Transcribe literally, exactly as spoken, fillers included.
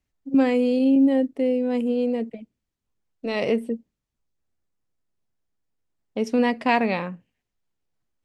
Imagínate, imagínate. No, es, es una carga.